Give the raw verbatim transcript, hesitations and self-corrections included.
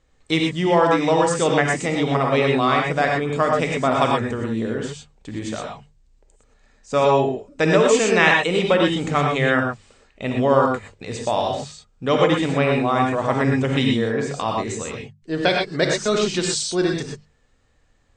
If you are the lower skilled Mexican, you want to wait in line for that green card, it takes about one hundred thirty years to do so. So the notion that anybody can come here and work is false. Nobody can wait in line for one hundred thirty years, obviously. In fact, Mexico should just split into